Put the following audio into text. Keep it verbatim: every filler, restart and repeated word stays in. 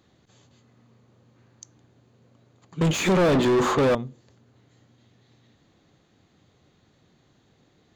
включи радио фм